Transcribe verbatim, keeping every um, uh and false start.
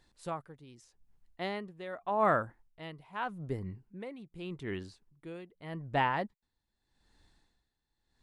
Socrates. And there are, and have been, many painters, good and bad.